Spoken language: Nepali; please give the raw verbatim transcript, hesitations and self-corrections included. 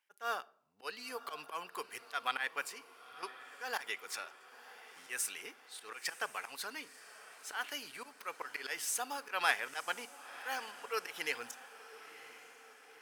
त बलियो कम्पाउन्डको भित्ता बनाएपछि ढुक्क लागेको छ। यसले सुरक्षा त बढाउँछ नै, साथै यो प्रपर्टीलाई समग्रमा हेर्दा पनि राम्रो देखिने हुन्छ।